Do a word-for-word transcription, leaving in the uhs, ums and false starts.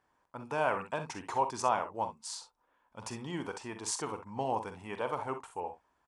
and there an entry caught his eye at once, and he knew that he had discovered more than he had ever hoped for.